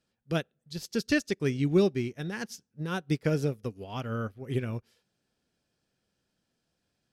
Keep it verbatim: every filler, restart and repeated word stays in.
but just statistically you will be. And that's not because of the water, you know,